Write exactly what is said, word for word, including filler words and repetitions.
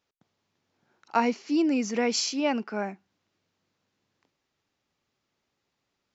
афина извращенка